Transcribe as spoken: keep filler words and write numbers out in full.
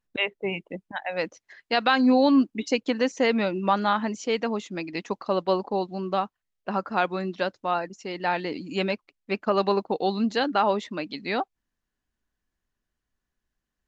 Besleyici. Ha, evet. Ya ben yoğun bir şekilde sevmiyorum. Bana hani şey de hoşuma gidiyor. Çok kalabalık olduğunda daha karbonhidrat vari şeylerle yemek ve kalabalık olunca daha hoşuma gidiyor.